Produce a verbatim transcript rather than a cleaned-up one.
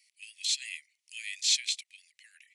All the same, I insist upon the party.